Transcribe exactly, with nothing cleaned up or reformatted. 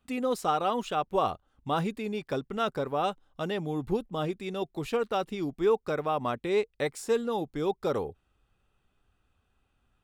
માહિતીનો સારાંશ આપવા, માહિતીની કલ્પના કરવા અને મૂળભૂત માહિતીનો કુશળતાથી ઉપયોગ કરવા માટે એક્સેલનો ઉપયોગ કરો.